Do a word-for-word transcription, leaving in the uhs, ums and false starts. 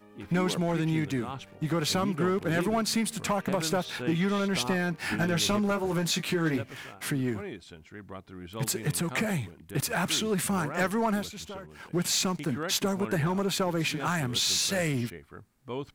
knows more than you do. You go to some group and everyone seems to talk about stuff that you don't understand, and there's some level of insecurity for you. It's, it's okay. It's absolutely fine. Everyone has to start with something. Start with the helmet of salvation. I am saved. Both